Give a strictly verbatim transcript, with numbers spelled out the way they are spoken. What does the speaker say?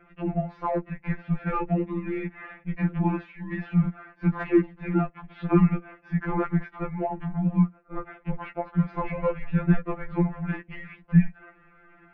Comment sentir qu'elle se fait abandonner et qu'elle doit assumer ce, cette réalité-là toute seule, c'est quand même extrêmement douloureux. Donc je pense que Sergent Marie Vianney, par exemple, voulait éviter